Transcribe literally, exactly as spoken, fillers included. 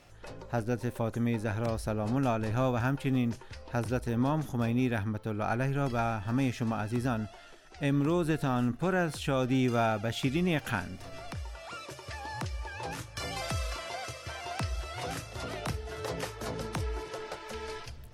حضرت فاطمه زهرا سلام الله علیها و همچنین حضرت امام خمینی رحمت الله علیه را به همه شما عزیزان امروزتان پر از شادی و بشیرین قند.